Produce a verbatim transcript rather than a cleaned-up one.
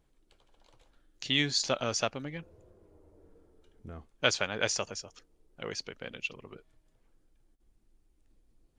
Can you uh, sap him again? No. That's fine. I, I stealth, I stealth. I always spit bandage a little bit.